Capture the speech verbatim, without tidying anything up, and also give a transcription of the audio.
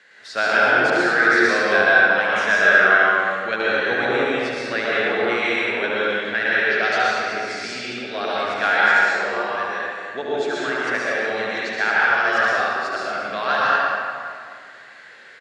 So I'm just curious about that mindset around whether you're going in to play a board game, whether you kind of adjust because you see a lot of these guys so often. What was your mindset going in? Just capitalize on the stuff you got?